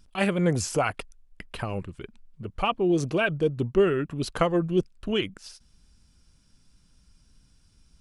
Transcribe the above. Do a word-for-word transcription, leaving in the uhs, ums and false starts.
I have an exact account of it. The papa was glad that the bird was covered with twigs.